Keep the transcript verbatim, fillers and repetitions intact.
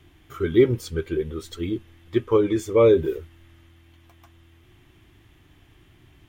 Für Lebensmittelindustrie Dippoldiswalde.